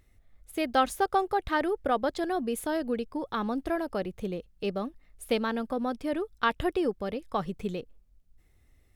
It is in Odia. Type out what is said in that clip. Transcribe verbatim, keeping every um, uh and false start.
ସେ ଦର୍ଶକଙ୍କଠାରୁ ପ୍ରବଚନ ବିଷୟଗୁଡ଼ିକୁ ଆମନ୍ତ୍ରଣ କରିଥିଲେ ଏବଂ ସେମାନଙ୍କ ମଧ୍ୟରୁ ଆଠଟି ଉପରେ କହିଥିଲେ ।